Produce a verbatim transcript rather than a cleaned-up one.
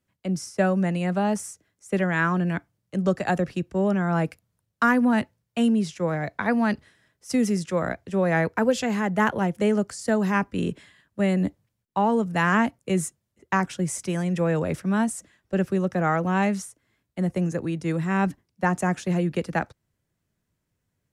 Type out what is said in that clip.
And so many of us sit around and, are, and look at other people and are like, I want Amy's joy. I want Susie's joy. joy. I, I wish I had that life. They look so happy, when all of that is actually stealing joy away from us. But if we look at our lives and the things that we do have, that's actually how you get to that